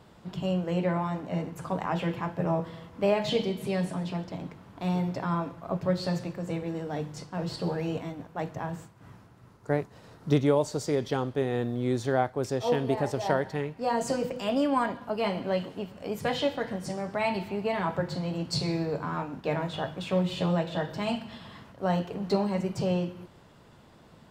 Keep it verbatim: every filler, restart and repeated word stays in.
came later on, it's called Azure Capital. They actually did see us on Shark Tank and um, approached us because they really liked our story and liked us. Great. Did you also see a jump in user acquisition oh, yeah, because of yeah. Shark Tank? Yeah, so if anyone, again, like if, especially for a consumer brand, if you get an opportunity to um, get on Shark, a show, show like Shark Tank, like don't hesitate